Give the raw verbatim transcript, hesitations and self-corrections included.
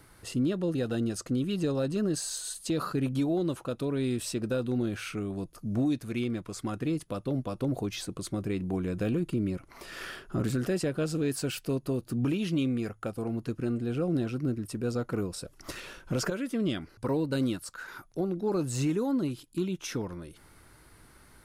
Не был, я Донецк не видел. Один из тех регионов, которые всегда думаешь, вот будет время посмотреть, потом, потом хочется посмотреть более далекий мир. А в результате оказывается, что тот ближний мир, к которому ты принадлежал, неожиданно для тебя закрылся. Расскажите мне про Донецк. Он город зеленый или черный?